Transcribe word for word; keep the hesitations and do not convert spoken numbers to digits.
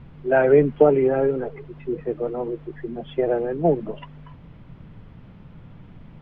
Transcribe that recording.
la eventualidad de una crisis económica y financiera en el mundo.